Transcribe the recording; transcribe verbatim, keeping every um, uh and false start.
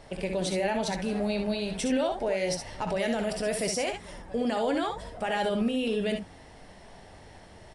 que consideramos aquí muy muy chulo, pues apoyando a nuestro F S, un abono para dos mil veinte.